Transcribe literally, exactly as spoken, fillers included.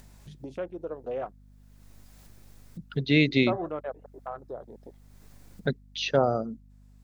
दिशा की तरफ गया जी जी। तब उन्होंने अपने प्राण त्यागे थे। अच्छा।